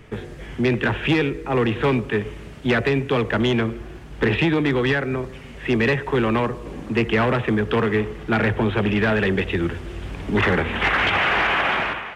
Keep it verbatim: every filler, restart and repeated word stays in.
Mientras fiel al horizonte y atento al camino, presido mi gobierno si merezco el honor de que ahora se me otorgue la responsabilidad de la investidura. Muchas gracias.